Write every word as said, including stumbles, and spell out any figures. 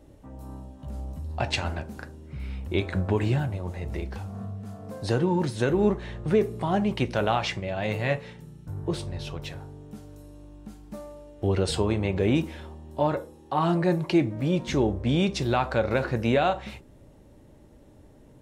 अचानक एक बुढ़िया ने उन्हें देखा। जरूर जरूर वे पानी की तलाश में आए हैं, उसने सोचा। वो रसोई में गई और आंगन के बीचों बीच लाकर रख दिया